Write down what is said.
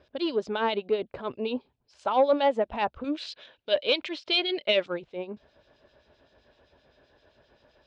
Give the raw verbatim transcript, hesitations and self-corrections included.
but he was mighty good company, solemn as a papoose, but interested in everything.